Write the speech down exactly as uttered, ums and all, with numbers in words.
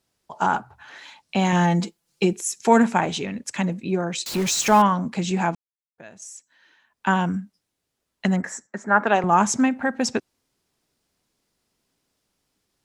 up, and it's fortifies you, and it's kind of you're you're strong because you have purpose. Um, and then it's not that I lost my purpose, but